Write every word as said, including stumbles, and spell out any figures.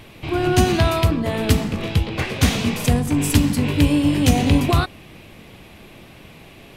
We're alone now. It doesn't seem to be anyone.